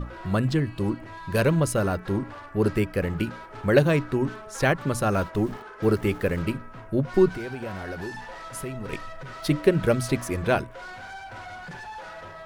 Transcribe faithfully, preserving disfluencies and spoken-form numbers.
மஞ்சள் தூள், கரம் மசாலா தூள் ஒரு தேக்கரண்டி, மிளகாய்த்தூள், சாட் மசாலா தூள் ஒரு தேக்கரண்டி, உப்பு தேவையான அளவு. செய்முறை: சிக்கன் ட்ரம்ஸ்டிக்ஸ் என்றால்